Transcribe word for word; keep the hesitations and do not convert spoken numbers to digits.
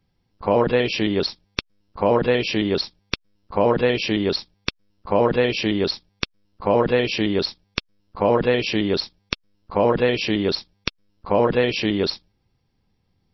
Cordaceous, Cordaceous, Cordaceous, Cordaceous, Cordaceous, Cordaceous, Cordaceous, Cordaceous.